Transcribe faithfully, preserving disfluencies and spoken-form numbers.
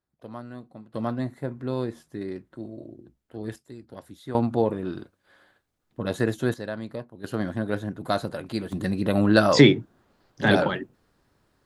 tomando, en- como- tomando en ejemplo este, tu, tu, este, tu afición por el, por hacer esto de cerámicas, porque eso me imagino que lo haces en tu casa tranquilo, sin tener que ir a ningún lado. Sí, tal Claro. cual.